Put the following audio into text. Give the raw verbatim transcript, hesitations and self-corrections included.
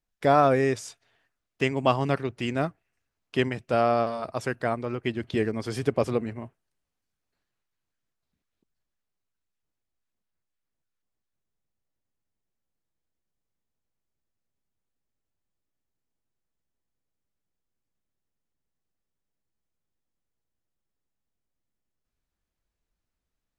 Cada vez tengo más una rutina que me está acercando a lo que yo quiero. No sé si te pasa lo mismo.